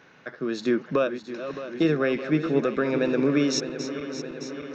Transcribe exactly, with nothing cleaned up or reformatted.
who is Duke, but either way, it could be cool to bring him in the movies.